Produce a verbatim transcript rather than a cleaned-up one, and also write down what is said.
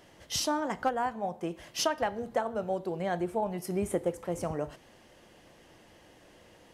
Je sens la colère monter. Je sens que la moutarde me monte au nez. Des fois, on utilise cette expression-là.